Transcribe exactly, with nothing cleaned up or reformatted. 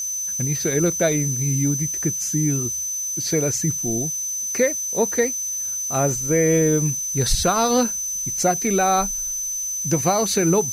אני שואל אותה אם היא יהודית קציר של הסיפור. כן, אוקיי. אז uh, ישר הצעתי לה דבר שלא